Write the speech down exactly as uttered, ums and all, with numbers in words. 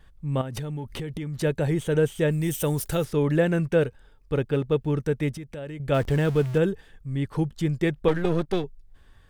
माझ्या मुख्य टीमच्या काही सदस्यांनी संस्था सोडल्यानंतर प्रकल्प पूर्ततेची तारीख गाठण्याबद्दल मी खूप चिंतेत पडलो होतो.